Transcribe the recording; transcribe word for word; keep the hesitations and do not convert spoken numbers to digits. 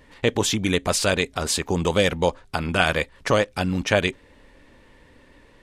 È possibile passare al secondo verbo, andare, cioè annunciare